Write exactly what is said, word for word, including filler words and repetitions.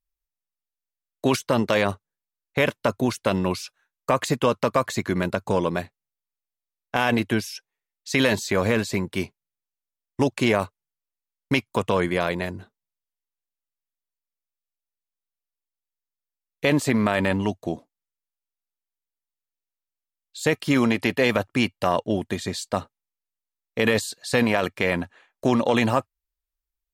Kustantaja Hertta Kustannus kaksituhattakaksikymmentäkolme. Äänitys Silensio Helsinki. Lukija Mikko Toiviainen. Ensimmäinen luku. Secunitit eivät piittaa uutisista. Edes sen jälkeen, kun olin hak-